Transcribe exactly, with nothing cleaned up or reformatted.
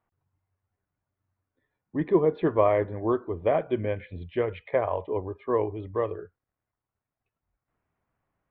Rico had survived and worked with that dimension's Judge Cal to overthrow his brother.